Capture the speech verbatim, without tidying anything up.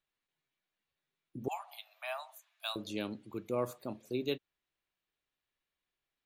Born in Melle, Belgium, Goedorf completed